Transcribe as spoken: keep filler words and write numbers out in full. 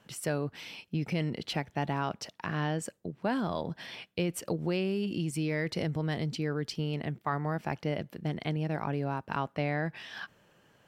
So you can check that out as well. It's way easier to implement into your routine and far more effective than any other audio app out there.